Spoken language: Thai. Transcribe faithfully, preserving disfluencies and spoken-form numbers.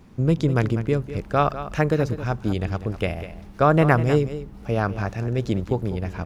ไม่กินมันกินเปรี้ยวเผ็ดก็ท่านก็จะสุขภาพดีนะครับคนแก่ก็แนะนำให้พยายามพาท่านไม่กินพวกนี้นะครับ